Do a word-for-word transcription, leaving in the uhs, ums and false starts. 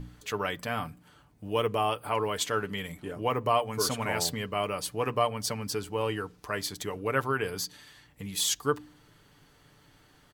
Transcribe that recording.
to write down. What about how do I start a meeting? Yeah. What about when First someone call. asks me about us? What about when someone says, well, your price is too high? Whatever it is, and you script